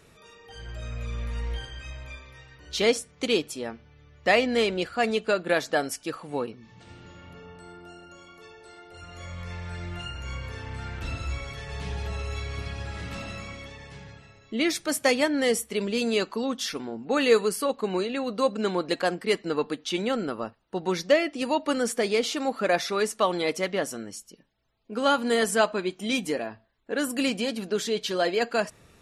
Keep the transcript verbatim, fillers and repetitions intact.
Часть третья. Тайная механика гражданских войн. Лишь постоянное стремление к лучшему, более высокому или удобному для конкретного подчиненного побуждает его по-настоящему хорошо исполнять обязанности. Главная заповедь лидера — разглядеть в душе человека